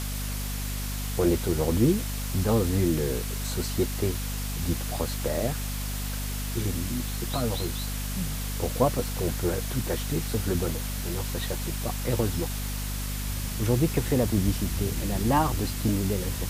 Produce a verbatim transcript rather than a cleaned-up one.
On est aujourd'hui dans une société dite prospère et c'est pas heureuse. Pourquoi? Parce qu'on peut tout acheter sauf le bonheur. Mais non, ça ne s'achète pas, heureusement. Aujourd'hui, que fait la publicité? Elle a l'art de stimuler l'incertitude.